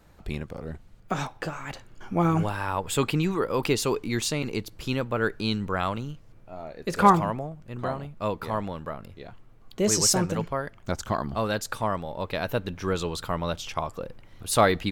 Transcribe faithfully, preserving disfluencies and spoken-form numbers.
peanut butter. Oh, God. Wow. Wow. So can you... Okay, so you're saying it's peanut butter in brownie? Uh, it's it's caramel. caramel in brownie? Caramel. Oh, caramel yeah. in brownie. Yeah. This Wait, is what's something. That middle part? That's caramel. Oh, that's caramel. Okay, I thought the drizzle was caramel. That's chocolate. Sorry, people.